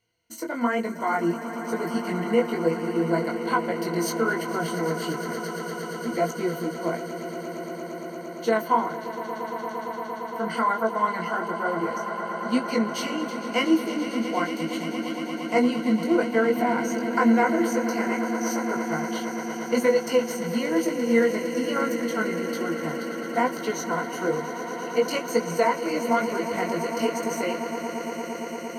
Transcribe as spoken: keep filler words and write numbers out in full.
to the mind and body so that he can manipulate you like a puppet to discourage personal achievement. I think that's beautifully put. Jeff Holland, from however long and hard the road is, you can change anything you want to change, and you can do it very fast. Another satanic sucker punch is that it takes years and years and eons of eternity to repent. That's just not true. It takes exactly as long to repent as it takes to say,